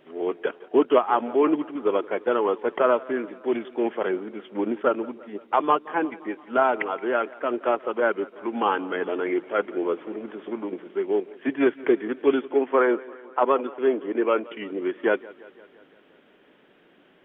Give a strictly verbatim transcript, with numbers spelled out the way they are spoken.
vota kodwa amboni kuti kuzavakatara vasaqala senze police conference ukuthi sibonisane ukuthi ama-candidates la nxa beyakhankasa beyabe bekhulumani mayelana ngephathi ngoba sifuna ukuthi sikulungisise konke sithi siqedile i-police conference abantu sebengene ebantwini besiya